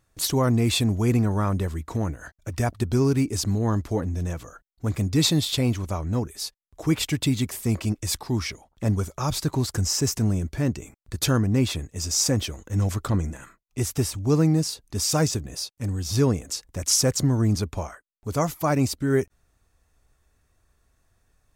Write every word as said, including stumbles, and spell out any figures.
To our nation waiting around every corner, adaptability is more important than ever. When conditions change without notice, quick strategic thinking is crucial. And with obstacles consistently impending, determination is essential in overcoming them. It's this willingness, decisiveness, and resilience that sets Marines apart. With our fighting spirit,